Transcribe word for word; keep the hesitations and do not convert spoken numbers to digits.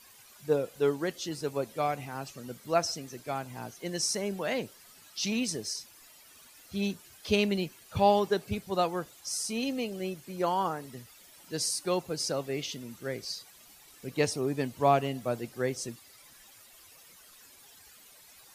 the, the riches of what God has for him, the blessings that God has. In the same way, Jesus, he came and he called the people that were seemingly beyond the scope of salvation and grace. But guess what? We've been brought in by the grace of